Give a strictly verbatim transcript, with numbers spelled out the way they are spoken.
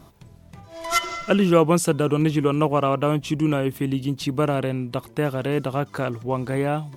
ali jawaban sadado najilo nagwara dawan ciduna e feligin cibararen daktegare dakakal wangaya